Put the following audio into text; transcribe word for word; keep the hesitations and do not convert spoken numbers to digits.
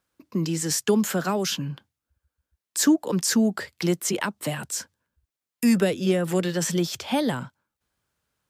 dieses dumpfe Rauschen. Zug um Zug glitt sie abwärts. Über ihr wurde das Licht heller.